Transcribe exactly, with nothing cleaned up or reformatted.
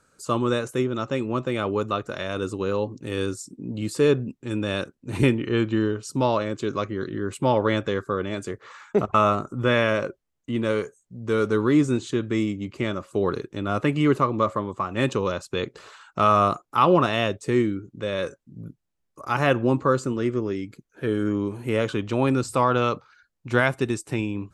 some of that, Stephen. I think one thing I would like to add as well is you said in that in, in your small answer, like your your small rant there for an answer, uh, that you know the the reason should be you can't afford it, and I think you were talking about from a financial aspect. Uh, I want to add too that I had one person leave a league who he actually joined the startup, drafted his team,